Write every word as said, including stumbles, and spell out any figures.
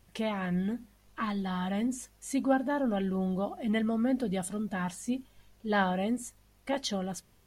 che Anne a Laurens si guardarono a lungo e nel momento di affrontarsi, Laurens cacciò la